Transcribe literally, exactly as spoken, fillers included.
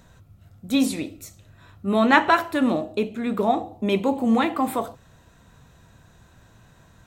dix-huit. Mon appartement est plus grand mais beaucoup moins confortable.